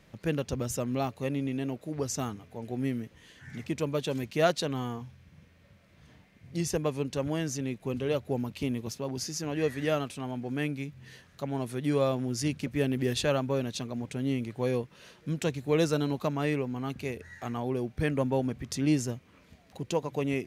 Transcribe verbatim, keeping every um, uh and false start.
Napenda tabasamu lako, yani ni neno kubwa sana kwangu mimi. Ni kitu ambacho amekiacha, na jinsi ambavyo nitamwenzi ni kuendelea kuwa makini, kwa sababu sisi unajua vijana tuna mambo mengi. Kama unavyojua muziki pia ni biashara ambayo ina changamoto nyingi. Kwa hiyo mtu akikueleza neno kama hilo, manake ana ule upendo ambao umepitiliza kutoka kwenye